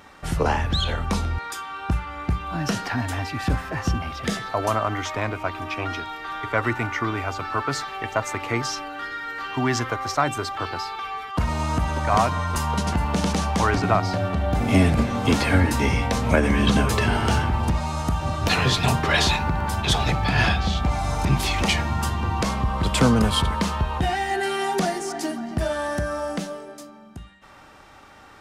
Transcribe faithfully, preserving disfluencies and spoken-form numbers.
Flat circle. Why is it time has you so fascinated? I want to understand if I can change it. If everything truly has a purpose, if that's the case, who is it that decides this purpose? God? Or is it us? In eternity, where there is no time, there is no present. There's only past and future. Deterministic.